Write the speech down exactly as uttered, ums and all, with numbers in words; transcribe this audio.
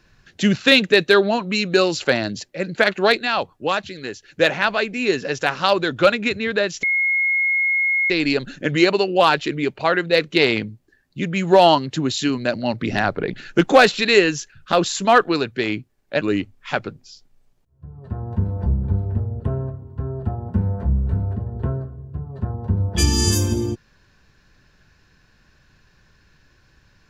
to think that there won't be Bills fans, and in fact, right now, watching this, that have ideas as to how they're going to get near that stadium and be able to watch and be a part of that game, you'd be wrong to assume that won't be happening. The question is, how smart will it be? And it happens.